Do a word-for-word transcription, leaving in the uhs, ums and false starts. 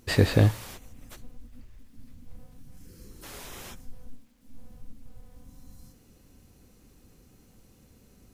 Sì, sì.